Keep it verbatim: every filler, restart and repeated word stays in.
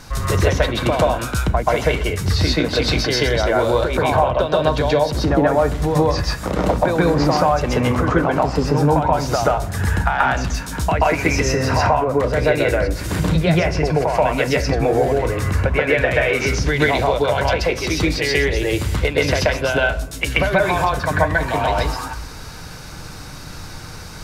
It's essentially fun. I take it super, super seriously. I work pretty hard. I've done other jobs. You know, I've worked on building sites and in recruitment offices and all kinds of stuff. And I think this is hard work as any of those. Yes, it's more fun. Yes, it's more rewarding. But at the end of the day, it's really hard work. I take it super seriously in the sense that it's very hard to become recognised.